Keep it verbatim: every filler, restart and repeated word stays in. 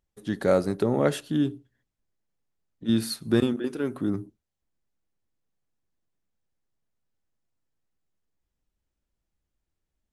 de casa. Então, eu acho que isso, bem, bem tranquilo.